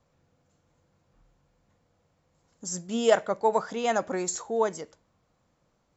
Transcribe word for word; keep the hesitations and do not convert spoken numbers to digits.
сбер какого хрена происходит